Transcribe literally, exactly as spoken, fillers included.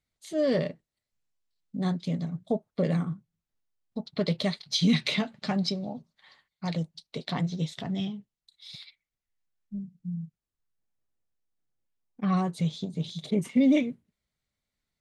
つ、なんていうんだろう、ポップな、ポップでキャッチーなキャ感じもあるって感じですかね。うんうん、ああ、ぜひぜひ聞いてみて